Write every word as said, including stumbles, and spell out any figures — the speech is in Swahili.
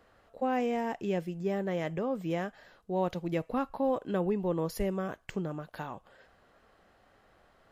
Kwaya ya vijana ya Dovya wao watakuja kwako na wimbo unaosema Tuna Makao.